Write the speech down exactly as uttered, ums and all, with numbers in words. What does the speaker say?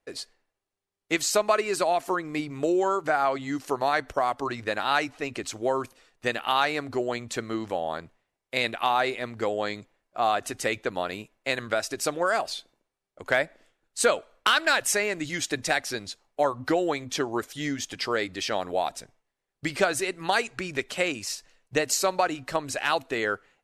If somebody is offering me more value for my property than I think it's worth, then I am going to move on, and I am going uh, to take the money and invest it somewhere else. Okay? So I'm not saying the Houston Texans are going to refuse to trade Deshaun Watson, because it might be the case that somebody comes out there